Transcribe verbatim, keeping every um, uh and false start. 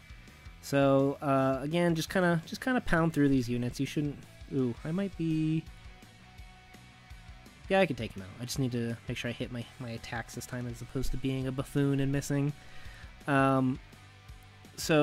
So uh, again, just kind of just kind of pound through these units. You shouldn't. Ooh, I might be. Yeah, I can take him out. I just need to make sure I hit my my attacks this time, as opposed to being a buffoon and missing. Um, so